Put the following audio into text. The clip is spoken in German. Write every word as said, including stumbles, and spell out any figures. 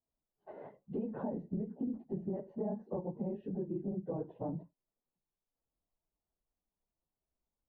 Dekra ist Mitglied des Netzwerks Europäische Bewegung Deutschland.